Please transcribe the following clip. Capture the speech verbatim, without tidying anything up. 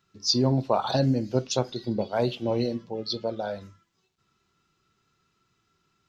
Beziehungen vor allem im wirtschaftlichen Bereich neue Impulse verleihen.